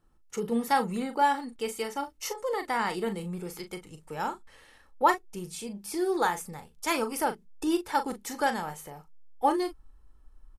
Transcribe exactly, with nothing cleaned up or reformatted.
조동사 will과 함께 쓰여서 충분하다 이런 의미로 쓸 때도 있고요. What did you do last night? 자, 여기서 did 하고 do가 나왔어요. 어느